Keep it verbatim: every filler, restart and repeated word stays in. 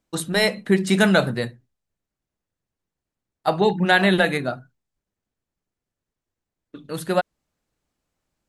उसमें फिर चिकन रख दे। अब वो भुनाने लगेगा। उसके बाद